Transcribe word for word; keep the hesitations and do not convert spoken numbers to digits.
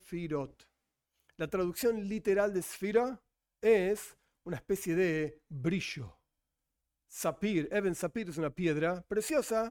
Sfirot. La traducción literal de Sfira es una especie de brillo. Sapir, Eben Sapir es una piedra preciosa